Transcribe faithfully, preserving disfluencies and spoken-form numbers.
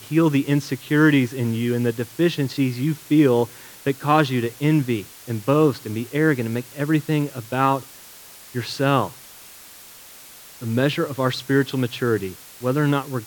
heal the insecurities in you and the deficiencies you feel that cause you to envy and boast and be arrogant and make everything about yourself. The measure of our spiritual maturity, whether or not we're